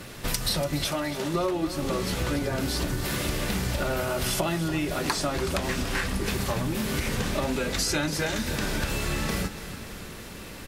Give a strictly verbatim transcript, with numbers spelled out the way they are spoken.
So I've been trying loads and loads of preamps. Uh, finally, I decided on, if you follow me, on the Xenz amp.